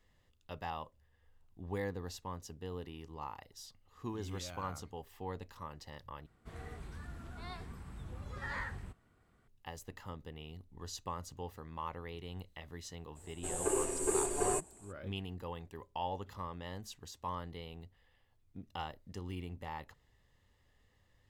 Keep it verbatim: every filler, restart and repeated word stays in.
about where the responsibility lies. Who is yeah. responsible for the content on as the company responsible for moderating every single video on its platform, right. meaning going through all the comments, responding, uh, deleting bad